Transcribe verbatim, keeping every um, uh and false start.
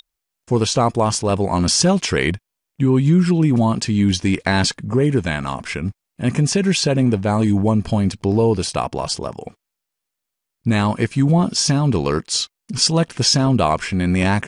For the stop-loss level on a sell trade, you will usually want to use the Ask Greater Than option and consider setting the value one point below the stop-loss level. Now, if you want sound alerts, select the Sound option in the